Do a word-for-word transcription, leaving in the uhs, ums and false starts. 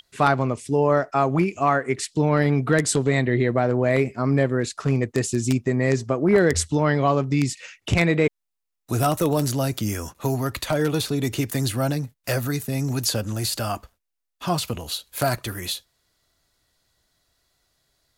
Five on the floor. Uh, we are exploring Greg Sylvander here, by the way. I'm never as clean at this as Ethan is, but we are exploring all of these candidates. Without the ones like you who work tirelessly to keep things running, everything would suddenly stop. Hospitals, factories.